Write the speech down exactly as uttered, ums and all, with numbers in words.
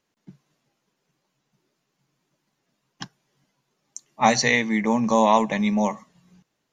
I say we don't go out any more.